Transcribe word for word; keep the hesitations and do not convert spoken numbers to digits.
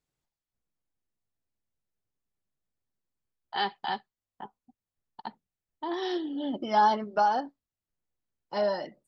Yani ben, evet.